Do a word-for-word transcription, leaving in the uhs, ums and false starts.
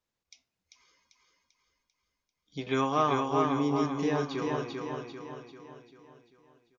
Il aura un rôle militaire durant